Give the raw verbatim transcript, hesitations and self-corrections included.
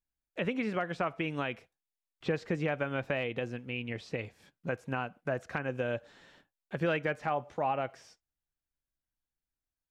I think it's just Microsoft being like, just because you have M F A doesn't mean you're safe. That's not, that's kind of the, I feel like that's how products